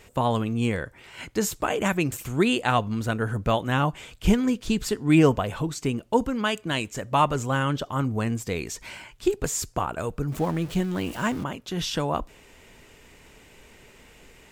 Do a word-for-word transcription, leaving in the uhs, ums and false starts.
following year. Despite having three albums under her belt now, Kinley keeps it real by hosting open mic nights at Baba's Lounge on Wednesdays. Keep a spot open for me, Kinley. I might just show up.